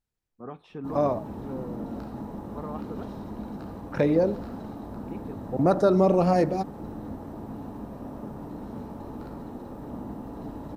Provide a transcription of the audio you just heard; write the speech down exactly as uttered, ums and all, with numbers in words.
ما رحتش اللقطة اه. مرة واحدة بس. تخيل. ليه كده؟ ومتى المرة هاي بقى؟